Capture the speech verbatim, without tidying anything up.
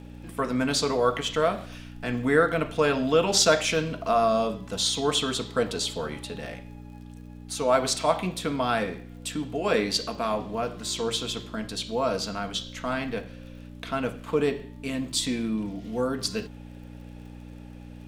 for the Minnesota Orchestra, and we're going to play a little section of The Sorcerer's Apprentice for you today. So I was talking to my two boys about what The Sorcerer's Apprentice was, and I was trying to kind of put it into words that